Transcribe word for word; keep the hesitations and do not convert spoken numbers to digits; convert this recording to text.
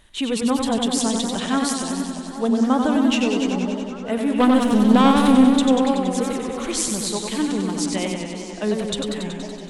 She was not out of sight of the house then, when the mother and children, every one of them laughing and talking as if it were Christmas or Candlemas Day, overtook her.